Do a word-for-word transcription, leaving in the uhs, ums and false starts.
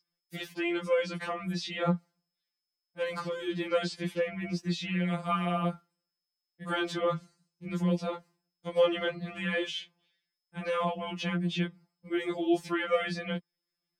Fifteen of those have come this year. And included in those fifteen wins this year are the Grand Tour in the Vuelta, a Monument in Liège, and now a World Championship, winning all three of those in a